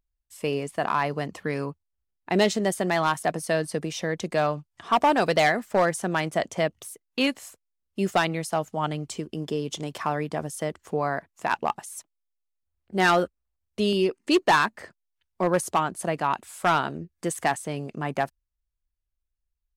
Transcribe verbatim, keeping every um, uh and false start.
phase that I went through. I mentioned this in my last episode, so be sure to go hop on over there for some mindset tips if you find yourself wanting to engage in a calorie deficit for fat loss. Now, the feedback or response that I got from discussing my deficit